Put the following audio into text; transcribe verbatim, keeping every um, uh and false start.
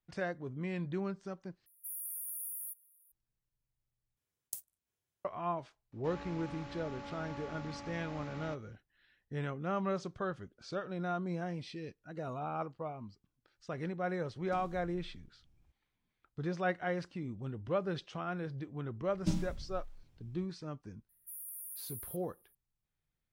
contact with men doing something, off working with each other, trying to understand one another. You know, none of us are perfect. Certainly not me. I ain't shit. I got a lot of problems. It's like anybody else. We all got issues. But just like Ice Cube, when the brother's trying to do, when the brother steps up to do something, support.